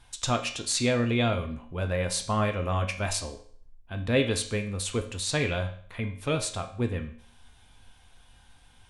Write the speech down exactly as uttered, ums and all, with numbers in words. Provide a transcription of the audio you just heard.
touched at Sierra Leone, where they espied a large vessel, and Davis, being the swifter sailor, came first up with him.